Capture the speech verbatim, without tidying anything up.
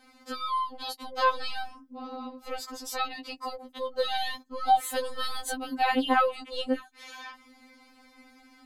За настоявния връзка с аудио, колкото да е нов феномен за България аудиокнига.